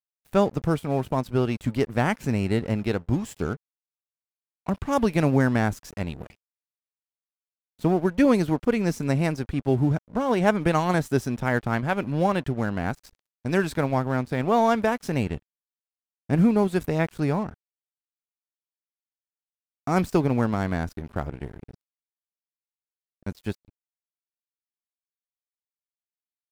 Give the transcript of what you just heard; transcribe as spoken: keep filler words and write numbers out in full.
felt the personal responsibility to get vaccinated and get a booster are probably going to wear masks anyway. So what we're doing is we're putting this in the hands of people who probably haven't been honest this entire time, haven't wanted to wear masks, and they're just going to walk around saying, well, I'm vaccinated. And who knows if they actually are. I'm still going to wear my mask in crowded areas. That's just